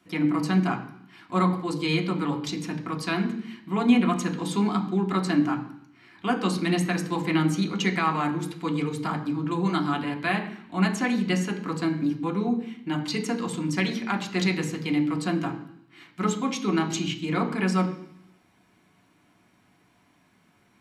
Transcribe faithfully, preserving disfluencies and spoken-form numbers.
procenta. O rok později to bylo třicet procent, v loni dvacet osm celá pět procenta. Letos ministerstvo financí očekává růst podílu státního dluhu na H D P o necelých deset procentních bodů na třicet osm celá čtyři procenta. V rozpočtu na příští rok rezort